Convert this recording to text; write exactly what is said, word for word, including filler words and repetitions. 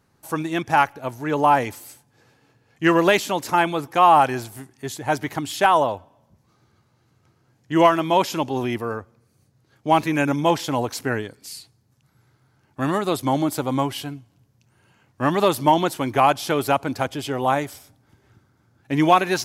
from the impact of real life. Your relational time with God is, is, has become shallow. You are an emotional believer wanting an emotional experience. Remember those moments of emotion? Remember those moments when God shows up and touches your life? And you want to just